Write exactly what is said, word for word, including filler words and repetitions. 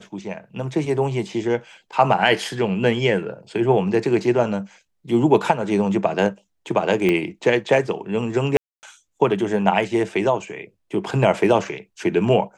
出现。那么这些东西其实它蛮爱吃这种嫩叶子，所以说我们在这个阶段呢，就如果看到这些东西，就把它就把它给摘摘走，扔扔掉，或者就是拿一些肥皂水，就喷点肥皂水水的沫，